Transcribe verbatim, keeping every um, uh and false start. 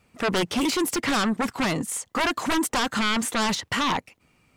for vacations to come with Quince. Go to quince.com slash pack